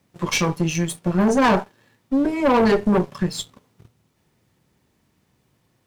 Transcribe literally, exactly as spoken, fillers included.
pour chanter juste par hasard, mais honnêtement presque.